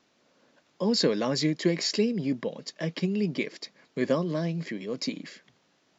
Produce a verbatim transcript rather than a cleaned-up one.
also allows you to exclaim you bought a kingly gift without lying through your teeth.